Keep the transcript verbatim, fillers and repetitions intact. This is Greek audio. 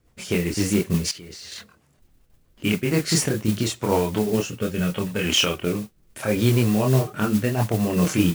χέρι στις διεθνείς σχέσεις. Η επίτευξη στρατηγικής πρόοδου όσο το δυνατόν περισσότερο θα γίνει μόνο αν δεν απομονωθεί